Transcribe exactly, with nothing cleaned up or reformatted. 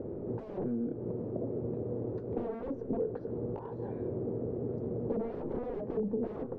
Mm. And this works awesome. The next time I think the work